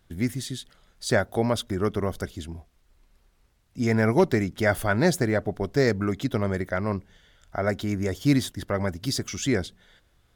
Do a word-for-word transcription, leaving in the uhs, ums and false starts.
βύθισης σε ακόμα σκληρότερο αυταρχισμό. Η ενεργότερη και αφανέστερη από ποτέ εμπλοκή των Αμερικανών, αλλά και η διαχείριση της πραγματικής εξουσίας,